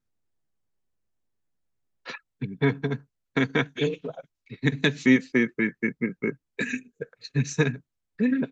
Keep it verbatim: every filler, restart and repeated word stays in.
Sí, sí, sí, sí, sí, sí.